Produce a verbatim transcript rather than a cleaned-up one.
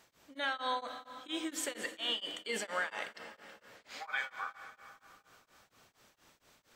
No, he who says ain't isn't right. Whatever.